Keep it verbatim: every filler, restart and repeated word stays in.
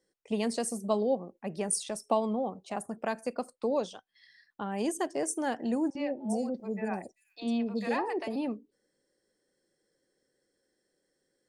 Клиент сейчас избалован, агентств сейчас полно, частных практиков тоже. А, и, соответственно, люди Ну, могут могут выбирать. выбирать. И И выбирают выбирают они они